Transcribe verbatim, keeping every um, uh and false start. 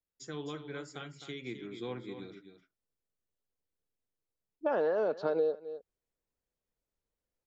olarak biraz sanki şey geliyor, zor geliyor. Yani evet hani